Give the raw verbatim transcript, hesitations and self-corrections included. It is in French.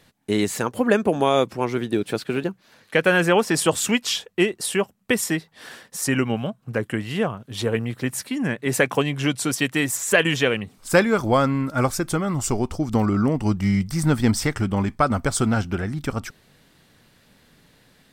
Et c'est un problème pour moi, pour un jeu vidéo, tu vois ce que je veux dire ? Katana Zero, c'est sur Switch et sur P C. C'est le moment d'accueillir Jérémy Kletskin et sa chronique jeux de société. Salut Jérémy. Salut Erwan. Alors cette semaine, on se retrouve dans le Londres du dix-neuvième siècle, dans les pas d'un personnage de la littérature